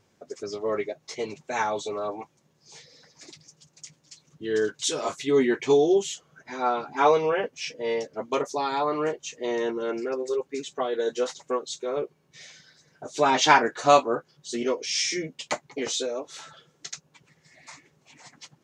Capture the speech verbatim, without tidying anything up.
because I've already got ten thousand of them. Your a few of your tools, uh, Allen wrench and a butterfly Allen wrench, and another little piece probably to adjust the front scope. A flash hider cover so you don't shoot yourself.